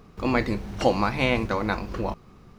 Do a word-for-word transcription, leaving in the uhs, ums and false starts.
ก็หมายถึงผมมาแห้งแต่ว่าหนังหัว